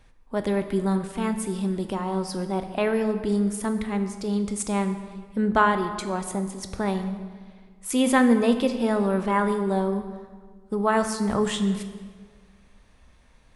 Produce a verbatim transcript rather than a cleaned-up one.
Whether it be lone fancy him beguiles, or that aerial being sometimes deign to stand embodied to our senses plain, sees on the naked hill or valley low, the whilst in ocean